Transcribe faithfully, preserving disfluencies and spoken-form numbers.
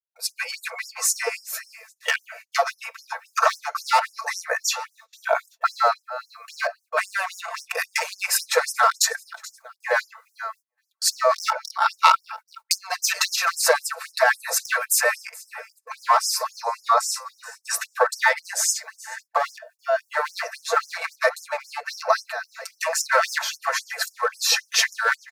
space to make mistakes. Yeah, probably maybe I was not going to switch. My time to eight is just not just. Yeah. So, in the traditional sense of redactors, I would say one muscle, one muscle is the protagonist. But you're right, there's something that maybe you like things that are actually push things forward, sugar.